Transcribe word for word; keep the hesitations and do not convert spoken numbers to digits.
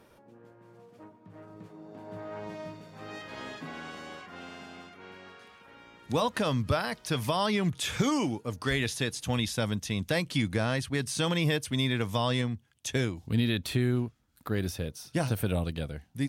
Welcome back to Volume two of Greatest Hits twenty seventeen. Thank you, guys. We had so many hits, we needed a Volume two. We needed two Greatest Hits yeah. to fit it all together. The,